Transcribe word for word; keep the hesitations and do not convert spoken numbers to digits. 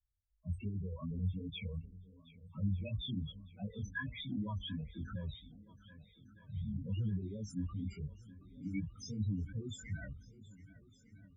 of people on the literature are watching, uh, is actually watching it because everybody else in the country, you send him a postcard